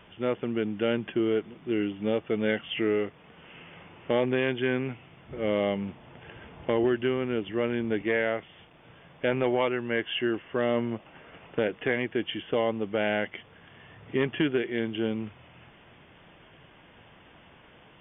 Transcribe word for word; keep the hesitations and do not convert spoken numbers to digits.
There's nothing been done to it. There's nothing extra on the engine. Um, all we're doing is running the gas and the water mixture from that tank that you saw in the back into the engine.